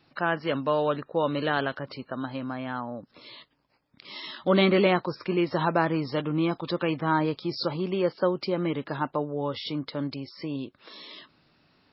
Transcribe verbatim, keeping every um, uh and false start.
kazi ambao walikuwa wamelala katika mahema yao. Unaendelea kusikiliza habari za dunia kutoka idhaa ya Kiswahili ya Sauti ya Amerika hapa Washington D C.